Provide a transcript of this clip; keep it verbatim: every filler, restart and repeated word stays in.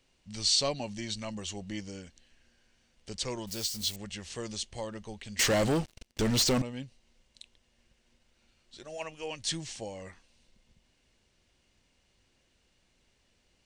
the sum of these numbers will be the the total distance of which your furthest particle can travel. Do you understand what I mean? So you don't want them going too far.